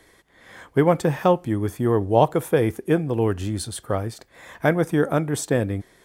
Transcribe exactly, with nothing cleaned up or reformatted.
We want to help you with your walk of faith in the Lord Jesus Christ and with your understanding